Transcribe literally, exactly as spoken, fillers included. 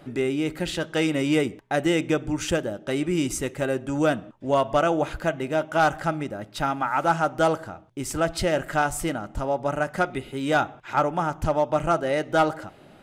beeyay ka shaqaynayay adeega bulshada qaybihiisa kala duwan waa bara wax ka dhiga qaar ka mid ah jaamacadaha dalka isla jeerkaasina tababara ka bixiya xarumaha tababarada ee dalka